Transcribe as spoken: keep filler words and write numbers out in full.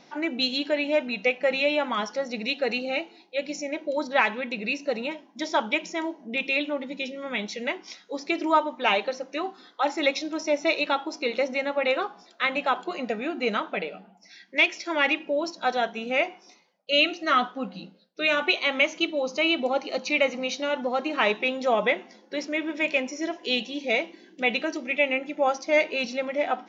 हमने बीई करी है, बीटेक करी है या मास्टर्स डिग्री करी है या किसी ने पोस्ट ग्रेजुएट डिग्रीज करी हैं, जो सब्जेक्ट्स हैं वो डिटेल्ड नोटिफिकेशन में मेंशन है, उसके थ्रू आप अप्लाई कर सकते हो। और सिलेक्शन प्रोसेस है, एक आपको स्किल टेस्ट देना पड़ेगा एंड एक आपको इंटरव्यू देना पड़ेगा। नेक्स्ट हमारी पोस्ट आ जाती है एम्स नागपुर की। तो यहाँ पे एमएस की पोस्ट है, ये बहुत ही अच्छी डेजिग्नेशन है और बहुत ही हाई पेइंग जॉब है। तो इसमें भी वैकेंसी सिर्फ एक ही है, मेडिकल सुपरिटेंडेंट की पोस्ट है, एज लिमिट है अप